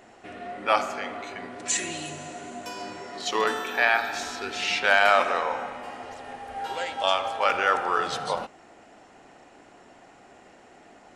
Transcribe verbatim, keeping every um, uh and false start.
Nothing can dream. So it casts a shadow on whatever is behind.